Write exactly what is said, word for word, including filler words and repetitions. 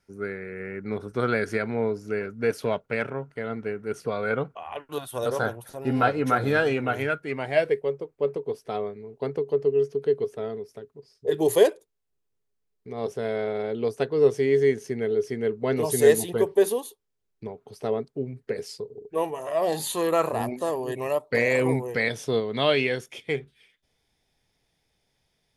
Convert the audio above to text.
de, nosotros le decíamos de, de suaperro, que eran de, de suadero. Ah, los de O suadero me sea, gustan ima- mucho a imagina, mí. imagínate, imagínate cuánto, cuánto costaban, ¿no? ¿Cuánto, cuánto crees tú que costaban los tacos? ¿El buffet? No, o sea, los tacos así, sin, sin el, sin el, bueno, No sin el sé, buffet. cinco pesos. No, costaban un peso, güey. No mames, eso era Un, rata, güey, no un, era pe- perro, un güey. peso. No, y es que